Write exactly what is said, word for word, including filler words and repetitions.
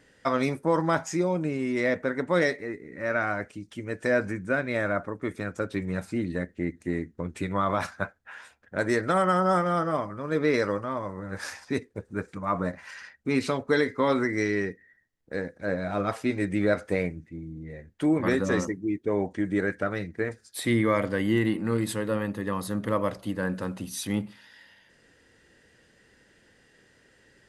No, le informazioni, eh, perché poi eh, era chi, chi metteva zizzani era proprio il fidanzato di mia figlia che, che continuava a dire no, no, no, no, no, non è vero, no. Sì, ho detto, vabbè, quindi sono quelle cose che eh, eh, alla fine divertenti. eh. Tu invece hai Guarda, seguito più direttamente? sì, guarda, ieri noi solitamente vediamo sempre la partita in tantissimi.